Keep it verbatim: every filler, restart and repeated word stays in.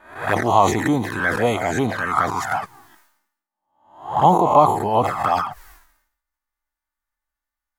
ja puhalsi kynttilän reikä synttärikasista. Onko pakko ottaa?